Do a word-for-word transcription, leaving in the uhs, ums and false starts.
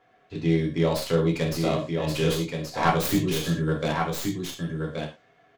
to do the All-Star Weekend stuff, the All-Star Weekend stuff, have a super sprinter event, have a super sprinter event.